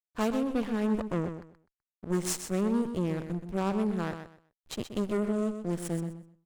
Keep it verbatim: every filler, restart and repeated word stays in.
Hiding behind the oak, with straining ear and throbbing heart, she eagerly listened.